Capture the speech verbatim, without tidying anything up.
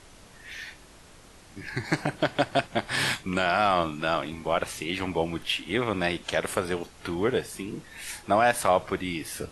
Não, não, embora seja um bom motivo, né? E quero fazer o tour, assim, não é só por isso.